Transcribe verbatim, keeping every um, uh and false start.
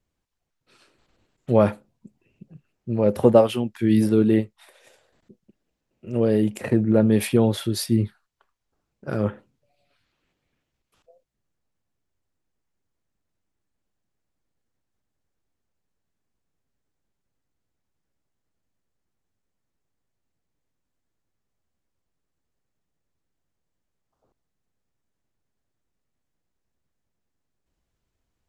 Ouais, ouais, trop d'argent peut isoler. Ouais, il crée de la méfiance aussi. Ah ouais.